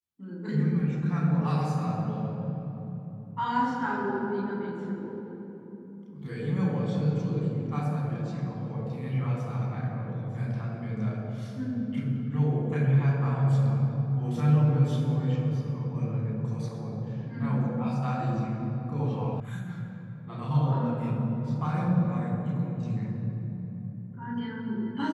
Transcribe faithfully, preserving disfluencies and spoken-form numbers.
嗯，你有没有去看过阿斯达洛？阿斯达罗应该没去过。对，因为我是住的离阿斯达比较近嘛，我天天去阿斯达买肉，我发现他那边的嗯，就肉，我感觉还蛮好吃的。我虽然说我没有吃过 Waitrose 或者那个 Costco 的，但我感嗯，觉阿斯达的已经够好了。然后很便宜，是八点五刀一一公斤，哎。八点五，八